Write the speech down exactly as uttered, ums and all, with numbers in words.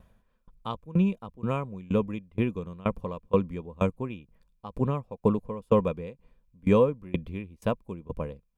আপুনি আপোনাৰ মূল্য বৃদ্ধিৰ গণনাৰ ফলাফল ব্যৱহাৰ কৰি আপোনাৰ সকলো খৰচৰ বাবে ব্যয় বৃদ্ধিৰ হিচাপ কৰিব পাৰে।